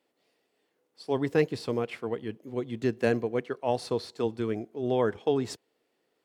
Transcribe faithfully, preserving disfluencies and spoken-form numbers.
So Lord, we thank you so much for what you what you did then, but what you're also still doing. Lord, Holy Spirit,